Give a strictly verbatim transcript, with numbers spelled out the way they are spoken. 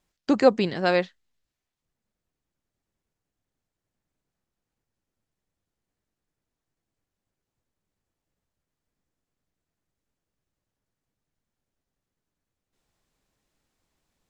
¿Tú qué opinas? A ver.